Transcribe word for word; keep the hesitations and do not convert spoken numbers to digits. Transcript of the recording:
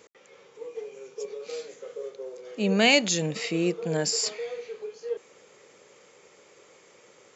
имеджин фитнес